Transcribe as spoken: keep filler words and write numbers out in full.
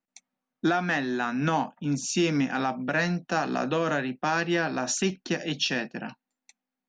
La mella no insieme alla brenta, la dora riparia, la secchia, eccetera.